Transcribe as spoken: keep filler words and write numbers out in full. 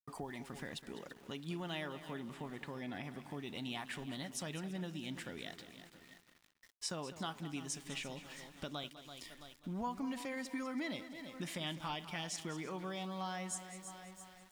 recording for Ferris Bueller. Like, you and I are recording before Victoria and I have recorded any actual minutes, so I don't even know the intro yet. So it's not going to be this official, but like, welcome to Ferris Bueller Minute, the fan podcast where we overanalyze